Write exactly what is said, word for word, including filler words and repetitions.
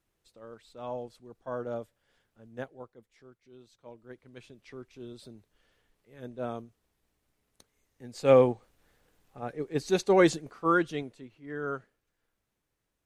ourselves. We're part of a network of churches called Great Commission Churches, and and um, and so uh, it, it's just always encouraging to hear